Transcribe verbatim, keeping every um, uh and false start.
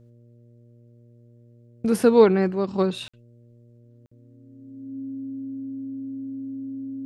Do sabor, né? Do arroz.